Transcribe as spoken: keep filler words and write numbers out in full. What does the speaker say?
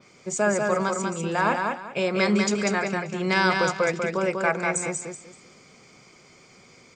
Esa de forma similar. Eh, me han dicho que en Argentina, pues por el tipo de carnes es